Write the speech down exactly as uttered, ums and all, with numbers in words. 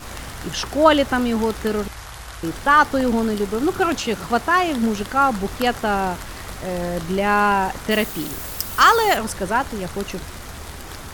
І в школі там його тероризували, і тато його не любив. Ну, коротше, хватає в мужика букета е, для терапії. Але розказати я хочу